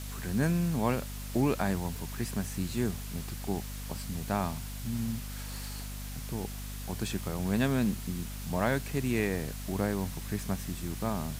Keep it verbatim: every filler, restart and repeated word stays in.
부르는 월, All I Want for Christmas is You 네, 듣고 왔습니다. 음, 또 어떠실까요? 왜냐면 이 머라이어 캐리의 All I Want for Christmas is You가